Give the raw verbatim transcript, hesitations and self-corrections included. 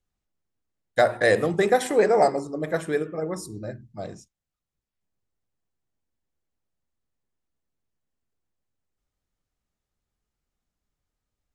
Ca- É, não tem cachoeira lá, mas o nome é Cachoeira do Paraguaçu, né? Mas